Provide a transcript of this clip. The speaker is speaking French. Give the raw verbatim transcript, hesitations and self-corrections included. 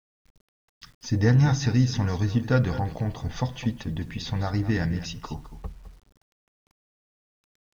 Ces dernières séries sont le résultat de rencontres fortuites depuis son arrivée à Mexico.